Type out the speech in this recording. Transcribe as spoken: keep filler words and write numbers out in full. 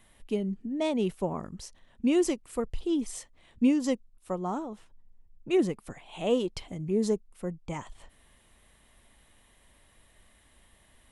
in many forms. Music for peace, music for love, music for hate, and music for death.